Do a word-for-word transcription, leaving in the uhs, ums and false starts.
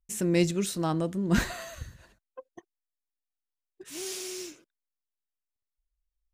Mecbursun, anladın mı?